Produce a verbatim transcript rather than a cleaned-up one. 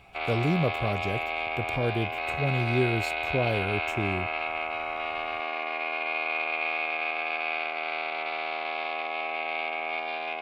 The Lima Project departed twenty years prior to